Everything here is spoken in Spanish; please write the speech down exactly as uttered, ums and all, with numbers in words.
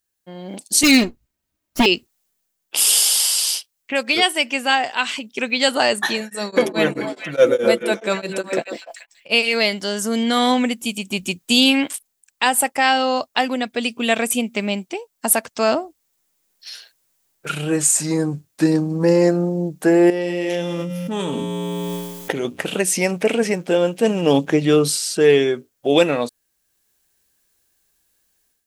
Mm, sí, Sí. Creo que ya sé que sabe, ay, creo que ya sabes quién son. Bueno, bueno, dale, me dale. toca, me toca. Eh, bueno, entonces un nombre, ti, ti, ti, ti, ti. ¿Has sacado alguna película recientemente? ¿Has actuado? Recientemente, hmm, creo que reciente, recientemente no que yo sé, o bueno, no